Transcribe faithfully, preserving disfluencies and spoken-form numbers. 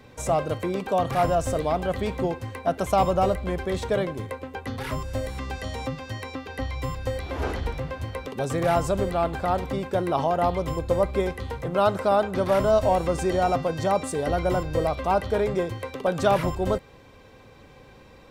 साद रफीक और ख्वाजा सलमान रफीक को एहतसाब अदालत में पेश करेंगे। वजीर आजम इमरान खान की कल लाहौर आमद मुतवक्के। इमरान खान गवर्नर और वजीर आला पंजाब से अलग अलग मुलाकात करेंगे। पंजाब हुकूमत